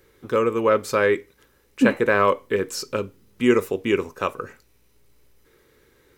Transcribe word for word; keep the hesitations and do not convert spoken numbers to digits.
Go to the website, check it out. It's a beautiful, beautiful cover.